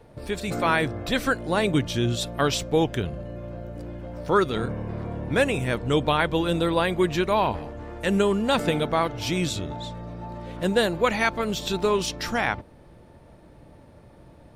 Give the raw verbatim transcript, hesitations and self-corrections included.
fifty-five different languages are spoken. Further, many have no Bible in their language at all and know nothing about Jesus. And then what happens to those trapped